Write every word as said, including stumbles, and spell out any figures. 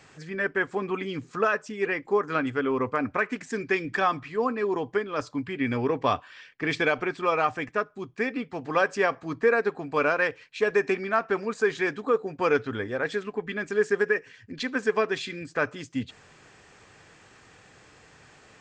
vine pe fondul inflației record la nivel european. Practic suntem campioni europeni la scumpiri în Europa. Creșterea prețurilor a afectat puternic populația, puterea de cumpărare și a determinat pe mulți să-și reducă cumpărăturile. Iar acest lucru, bineînțeles, se vede, începe să se vadă și în statistici.